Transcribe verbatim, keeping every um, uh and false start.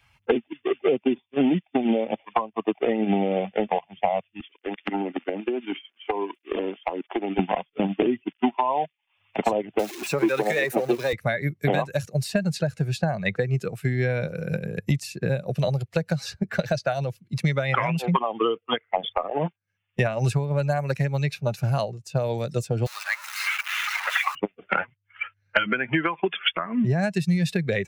Het, het, het is niet een uh, verband dat het één, uh, één organisatie is of één criminele bende. Dus zo uh, zou je het kunnen noemen als een beetje toeval. Sorry dat ik u even onderbreek, maar u, u ja. bent echt ontzettend slecht te verstaan. Ik weet niet of u uh, iets uh, op een andere plek kan, kan gaan staan of iets meer bij een raam misschien. Op een andere plek gaan staan. Hè? Ja, anders horen we namelijk helemaal niks van het verhaal. Dat zou, uh, dat zou zonde zijn. Uh, ben ik nu wel goed te verstaan? Ja, het is nu een stuk beter.